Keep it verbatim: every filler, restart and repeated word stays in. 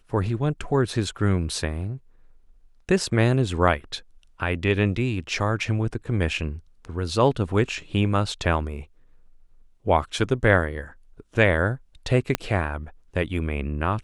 for he went towards his groom, saying, "This man is right. I did indeed charge him with a commission, the result of which he must tell me. Walk to the barrier. There take a cab, that you may not